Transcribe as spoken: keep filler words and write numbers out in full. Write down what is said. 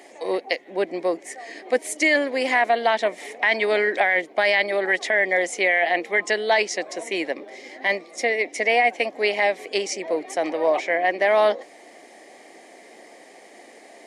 wooden booths. But still we have a lot of annual or biannual returners here, and we're delighted to see them. And to, today I think we have eighty boats on the water, and they're all